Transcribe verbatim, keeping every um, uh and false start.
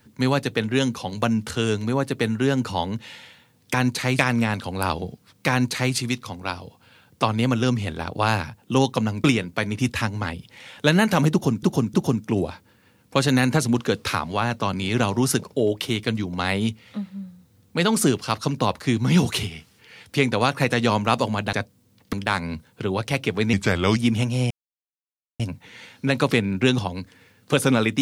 ไม่ว่าจะเป็นเรื่องของบันเทิงไม่ว่าจะเป็นเรื่องของการใช้การงานของเราการใช้ชีวิตของเราตอนนี้มันเริ่มเห็นแล้วว่าโลกกำลังเปลี่ยนไปในทิศทางใหม่และนั่นทำให้ทุกคนทุกคนทุกคนกลัวเพราะฉะนั้นถ้าสมมติเกิดถามว่าตอนนี้เรารู้สึกโอเคกันอยู่ไหม mm-hmm. ไม่ต้องสืบครับคำตอบคือไม่โอเคเพียงแต่ว่าใครจะยอมรับออกมาจะดังหรือว่าแค่เก็บไว้ในใจแล้วยิ้มแห้งๆนั่นก็เป็นเรื่องของ personality